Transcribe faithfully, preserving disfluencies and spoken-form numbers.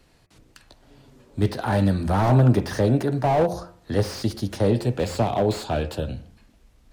Mit einem warmen Getränk im Bauch lässt sich die Kälte besser aushalten.